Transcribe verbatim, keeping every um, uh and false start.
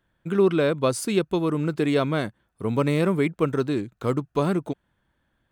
பெங்களூர்ல பஸ் எப்ப வரும்னு தெரியாம ரொம்ப நேரம் வெயிட் பண்றது கடுப்பா இருக்கும்.